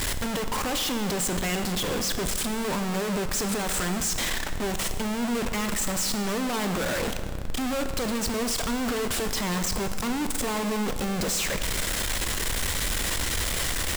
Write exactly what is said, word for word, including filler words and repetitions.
Under crushing disadvantages, with few or no books of reference, with immediate access to no library, he worked at his most ungrateful task with unflagging industry.